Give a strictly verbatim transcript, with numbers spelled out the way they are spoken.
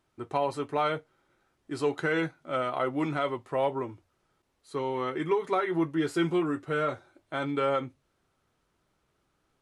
The power supply is okay. Uh, I wouldn't have a problem. So uh, it looked like it would be a simple repair, and um,